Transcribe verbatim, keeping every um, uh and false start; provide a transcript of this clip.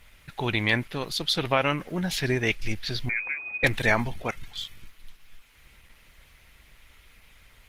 descubrimiento se observaron una serie de eclipses entre ambos cuerpos.